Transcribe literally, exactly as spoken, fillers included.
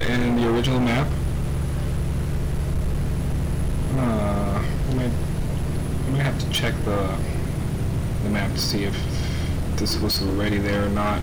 in the original map. Uh, I might, I might have to check the the map to see if this was already there or not.